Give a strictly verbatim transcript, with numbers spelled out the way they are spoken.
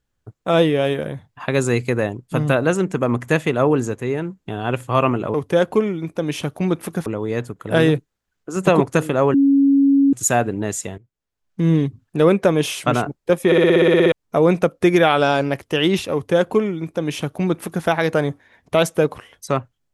ايوه ايوه ايوه. حاجة زي كده يعني. فانت مم. لازم تبقى مكتفي الاول ذاتيا، يعني عارف هرم او تاكل، انت مش هتكون بتفكر في. الاولويات والكلام ده. ايوه. لازم تبقى تكون. مكتفي الاول تساعد الناس يعني. امم لو انت مش مش فانا مكتفي، او انت بتجري على انك تعيش او تاكل، انت مش هتكون بتفكر في أي حاجه تانية. انت عايز تاكل. صح.